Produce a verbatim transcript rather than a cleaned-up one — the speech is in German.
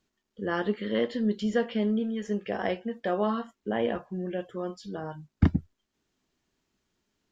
Ladegeräte mit dieser Kennlinie sind geeignet, dauerhaft Bleiakkumulatoren zu laden.